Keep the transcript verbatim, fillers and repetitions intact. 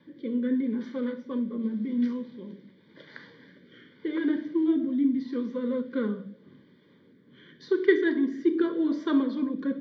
kingali nasala samba mabe nyonso eyo nasinga bolimbisi ozalaka soki eza lisika oyo sama azoluka